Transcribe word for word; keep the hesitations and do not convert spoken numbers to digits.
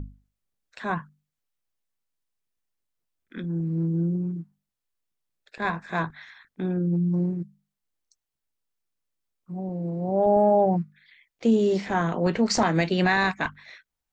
ค่ะ อืม ค่ะ ๆ อืม โอ้โฮ ดีค่ะ โอ๊ย ถูกสอนมาดีมากอะ